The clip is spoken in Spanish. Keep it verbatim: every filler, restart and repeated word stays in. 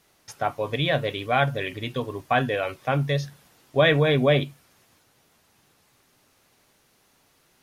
Hasta podría derivar del grito grupal de danzantes "Way, way, way".